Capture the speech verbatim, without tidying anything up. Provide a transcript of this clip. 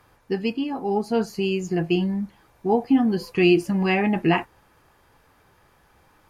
The video also sees Lavigne walking on the streets and wearing a black